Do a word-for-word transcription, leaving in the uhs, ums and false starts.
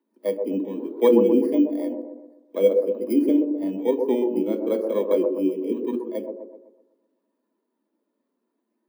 acting on the polymorphism and virus replication, and also the structure of I D in receptors act